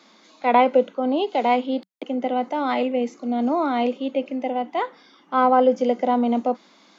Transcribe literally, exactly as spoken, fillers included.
కడాయి పెట్టుకొని కడాయి హీట్ ఎక్కిన తర్వాత ఆయిల్ వేసుకున్నాను. ఆయిల్ హీట్ ఎక్కిన తర్వాత ఆవాలు, జీలకర్ర, మినపప్పు